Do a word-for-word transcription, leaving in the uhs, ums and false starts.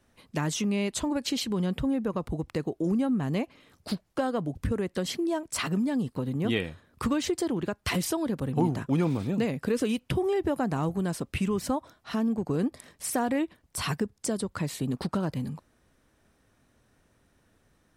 나중에 천구백칠십오 년 통일벼가 보급되고 오 년 만에 국가가 목표로 했던 식량 자급량이 있거든요. 예. 그걸 실제로 우리가 달성을 해버립니다. 오, 오 년 만에요? 네. 그래서 이 통일벼가 나오고 나서 비로소 한국은 쌀을 자급자족할 수 있는 국가가 되는 거예요.